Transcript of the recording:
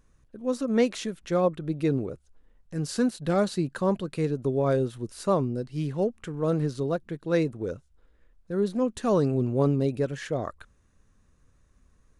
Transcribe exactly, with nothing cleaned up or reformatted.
It was a makeshift job to begin with, and since Darcy complicated the wires with some that he hoped to run his electric lathe with, there is no telling when one may get a shock.